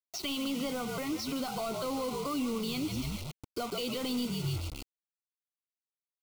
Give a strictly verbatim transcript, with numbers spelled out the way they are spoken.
Same is a reference to the Auto Worker unions located in